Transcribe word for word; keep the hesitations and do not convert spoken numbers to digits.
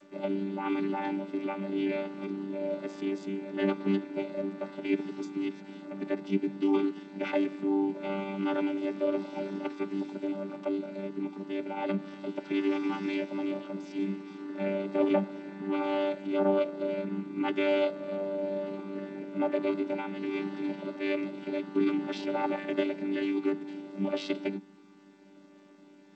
العمل في العملية السياسية لا يقل التقرير التصنيف بترتيب الدول، بحيث نرى من هي الدولة الأكثر ديمقراطية والأقل ديمقراطية في العالم. التقرير يجمع مئة وثمانية وخمسين دولة ويرى مدى مدى جودة العملية الديمقراطية من خلال كل مؤشر على حدة، لكن لا يوجد مؤشر